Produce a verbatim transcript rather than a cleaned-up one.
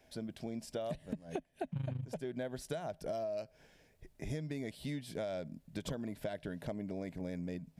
in between stuff, and like this dude never stopped. Uh, him being a huge uh, determining factor in coming to Lincoln Land made